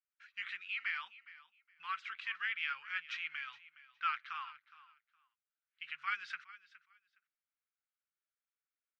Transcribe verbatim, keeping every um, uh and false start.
You can email monster kid radio at gmail dot com. You can find this at